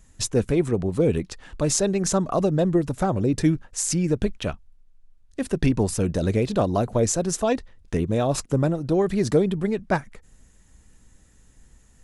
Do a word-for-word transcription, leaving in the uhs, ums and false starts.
the favorable verdict by sending some other member of the family to see the picture. If the people so delegated are likewise satisfied, they may ask the man at the door if he is going to bring it back.